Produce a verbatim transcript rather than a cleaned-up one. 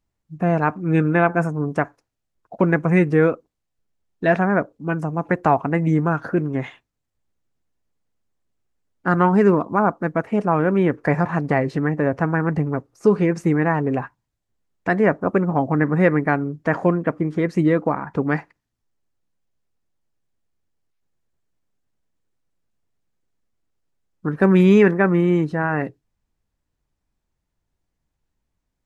ได้รับเงินได้รับการสนับสนุนจากคนในประเทศเยอะแล้วทำให้แบบมันสามารถไปต่อกันได้ดีมากขึ้นไงอ่ะน้องให้ดูว่าแบบในประเทศเราก็มีแบบไก่ทอดหาดใหญ่ใช่ไหมแต่ทำไมมันถึงแบบสู้ เค เอฟ ซี ไม่ได้เลยล่ะทั้งที่แบบก็เป็นของคนในประเทศเหมือนกันแต่คนกลับกิน เค เอฟ ซี เอฟซีเยอะกว่าถูกไหมมันก็มีมันก็มีใช่